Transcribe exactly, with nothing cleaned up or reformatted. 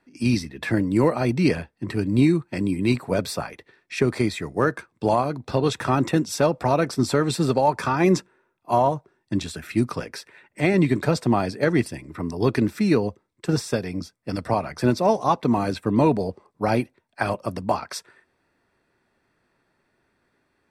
Easy to turn your idea into a new and unique website. Showcase your work, blog, publish content, sell products and services of all kinds, all in just a few clicks. And you can customize everything from the look and feel to the settings and the products. And it's all optimized for mobile right out of the box.